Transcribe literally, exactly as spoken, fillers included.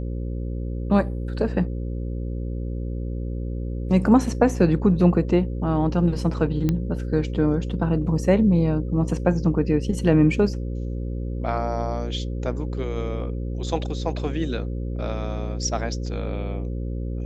Ouais, tout à fait. Et comment ça se passe, heu, du coup, de ton côté, heu, en termes de centre-ville? Parce que je te je te parlais de Bruxelles, mais heu, comment ça se passe de ton côté aussi? C'est la même chose? Bah, je t'avoue qu'au centre centre-ville, heu, ça reste, heu